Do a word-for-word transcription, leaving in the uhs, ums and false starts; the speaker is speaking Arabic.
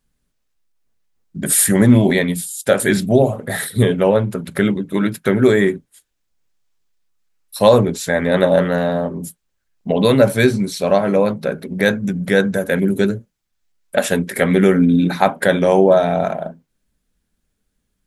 ده في يومين و- يعني في, في اسبوع لو انت بتتكلم بتقول انتوا بتعملوا ايه خالص. يعني انا انا موضوع نرفزني الصراحه، لو انت أنتوا بجد بجد هتعملوا كده عشان تكملوا الحبكه اللي هو